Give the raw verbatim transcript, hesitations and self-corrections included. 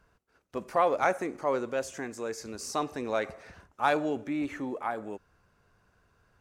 But probably, I think probably the best translation is something like, I will be who I will be.